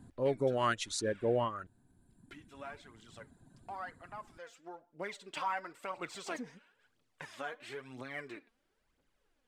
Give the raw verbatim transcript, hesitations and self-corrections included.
Oh, go on, she said. Go on. Pete DeLasso was just like, all right, enough of this. We're wasting time and film. It's just like, let him land it.